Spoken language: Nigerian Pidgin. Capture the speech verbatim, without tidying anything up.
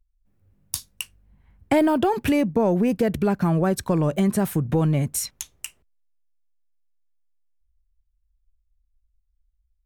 Eno don play ball wey get black and white colour enter football net.